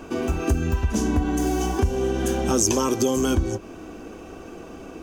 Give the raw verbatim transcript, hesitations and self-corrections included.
از مردم